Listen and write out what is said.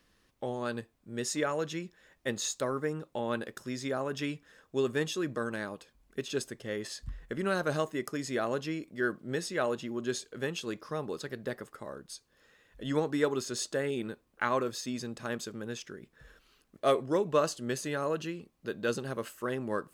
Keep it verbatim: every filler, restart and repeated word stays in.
on missiology and starving on ecclesiology will eventually burn out. It's just the case. If you don't have a healthy ecclesiology, your missiology will just eventually crumble. It's like a deck of cards. You won't be able to sustain out-of-season times of ministry. A robust missiology that doesn't have a framework